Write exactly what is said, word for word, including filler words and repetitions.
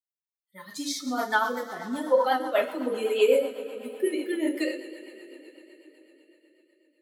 ராஜேஷ்குமார் நாவல தனியா உட்காந்து படிக்க முடியலையே, விக்கு விக்குன்னு இருக்கு.